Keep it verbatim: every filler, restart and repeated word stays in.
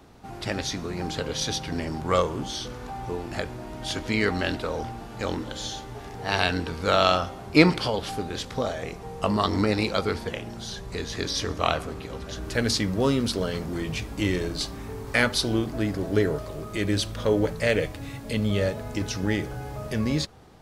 Tennessee Williams had a sister named Rose who had severe mental illness. And the impulse for this play, among many other things, is his survivor guilt. Tennessee Williams' language is absolutely lyrical. It is poetic, and yet it's real. In these